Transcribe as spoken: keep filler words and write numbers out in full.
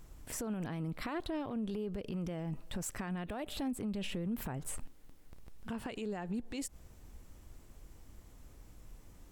so nun einen Kater und lebe in der Toskana Deutschlands in der schönen Pfalz. Raffaela, wie bist